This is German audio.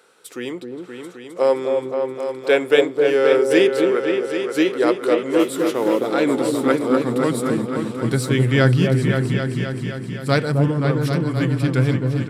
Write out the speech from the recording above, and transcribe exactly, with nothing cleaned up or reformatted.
streamt. Ähm, ähm, ähm, denn wenn ihr seht, seht, seht, ihr habt gerade nur Zuschauer oder einen, das ist vielleicht euer Kontrollsystem. Und deswegen reagiert, reagiert, reagiert, seid einfach nur in einer Stunde und vegetiert dahin.